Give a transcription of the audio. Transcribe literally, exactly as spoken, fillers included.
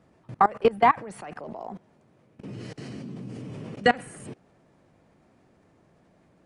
Are, is that recyclable? That's